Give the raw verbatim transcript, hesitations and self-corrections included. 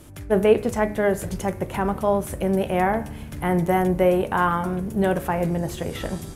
The vape detectors detect the chemicals in the air, and then they um, notify administration.